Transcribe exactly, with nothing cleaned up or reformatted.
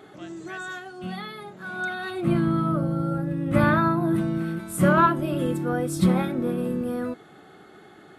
Saw these boys trending.